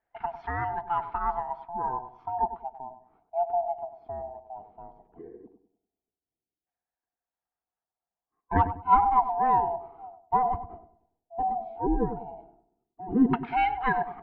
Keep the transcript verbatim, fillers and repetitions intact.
Concerned with the affairs of this world, single people, you can be concerned with the affairs of God. But in this world, there's a, a majority who can be